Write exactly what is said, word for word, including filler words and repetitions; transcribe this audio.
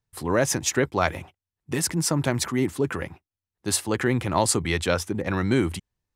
Fluorescent strip lighting. This can sometimes create flickering. This flickering can also be adjusted and removed